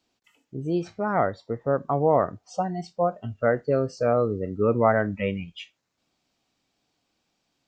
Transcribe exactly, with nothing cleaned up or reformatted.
These flowers prefer a warm, sunny spot on fertile soil with good water drainage.